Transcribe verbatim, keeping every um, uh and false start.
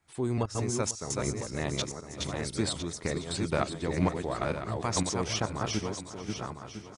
Foi uma sensação da internet. As pessoas querem te dar de alguma forma um pastor chamado